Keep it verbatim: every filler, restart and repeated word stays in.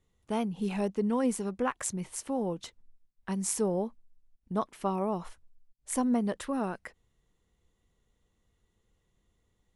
Then he heard the noise of a blacksmith's forge, and saw, not far off, some men at work.